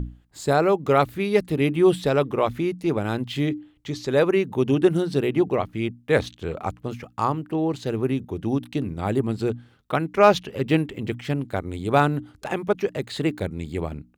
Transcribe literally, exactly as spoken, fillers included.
سیالوگرافی، یَتھ ریڈیو سیالوگرافی تہِ وَنان چھِ، چھِ سلایوری غدودن ہٕنٛز ریڈیوگرافی ٹیسٹ اَتھ منٛز چھُ عام طور سلایوری غدود کہِ نالہِ منٛز کنٹراسٹ ایجنٹ انجکشن کرنہٕ یِوان تہٕ اَمہِ پتہٕ چھُ ایکس رے کرنہٕ یِوان۔